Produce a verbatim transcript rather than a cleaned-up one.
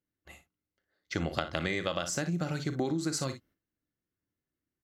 نه. که مقدمه و بستری برای بروز سایه